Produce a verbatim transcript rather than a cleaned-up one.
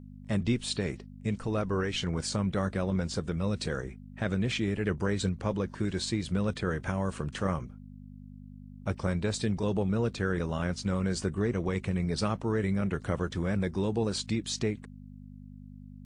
and Deep State, in collaboration with some dark elements of the military, have initiated a brazen public coup to seize military power from Trump. A clandestine global military alliance known as the Great Awakening is operating undercover to end the globalist Deep State.